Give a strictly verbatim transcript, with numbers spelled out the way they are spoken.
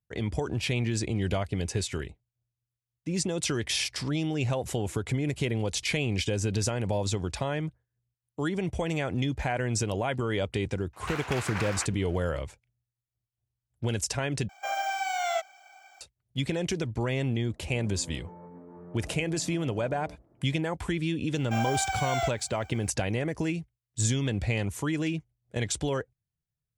important changes in your document's history. These notes are extremely helpful for communicating what's changed as the design evolves over time, or even pointing out new patterns in a library update that are critical for devs to be aware of. When it's time to you can enter the brand new Canvas view. With Canvas View in the web app, you can now preview even the most complex documents dynamically, zoom and pan freely, and explore